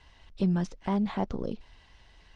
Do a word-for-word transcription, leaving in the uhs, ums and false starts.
It must end happily.